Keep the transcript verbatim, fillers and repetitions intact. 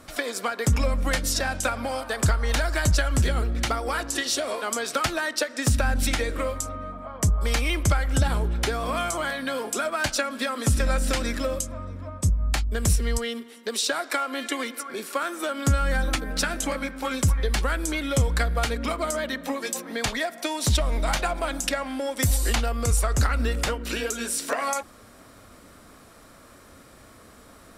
Faced by the globe rich shatter more. Them come in like a champion, but watch the show. Numbers don't like check the stats, see they grow. Me impact loud, the whole world know. Global champion, me still a solid glow. Them see me win, them shout come into it. Me fans them loyal, them chant when me pull it. Them brand me local, but the globe already prove it. Me wave too strong, other man can't move it. Me no miss a connect, no playlist fraud.